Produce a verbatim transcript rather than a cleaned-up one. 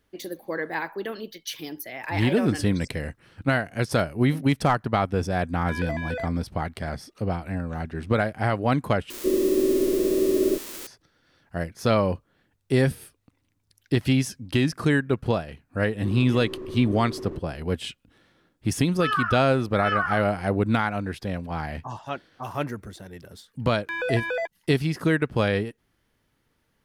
to the quarterback. We don't need to chance it. I, he doesn't I don't seem to care. No, so we've we've talked about this ad nauseum, like on this podcast about Aaron Rodgers. But I, I have one question. All right, so if if he's gets cleared to play, right, and he's like he wants to play, which he seems like he does, but I don't. I I would not understand why. A hundred percent he does. But if if he's cleared to play,